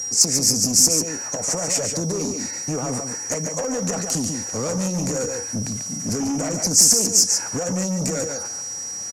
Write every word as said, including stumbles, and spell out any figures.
specificity of Russia today. You have an oligarchy running uh, the United States, running uh,